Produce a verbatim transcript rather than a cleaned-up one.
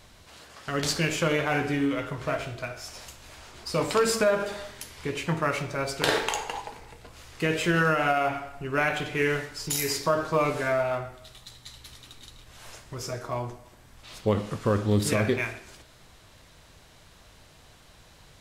And we're just going to show you how to do a compression test. So first step, get your compression tester. Get your uh, your ratchet here. So you need a spark plug. Uh, what's that called? Spark plug socket. Yeah, yeah.